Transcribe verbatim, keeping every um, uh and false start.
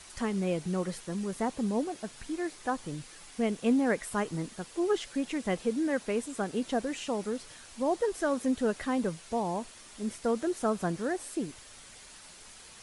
time they had noticed them was at the moment of Peter's ducking, when, in their excitement, the foolish creatures had hidden their faces on each other's shoulders, rolled themselves into a kind of ball, and stowed themselves under a seat.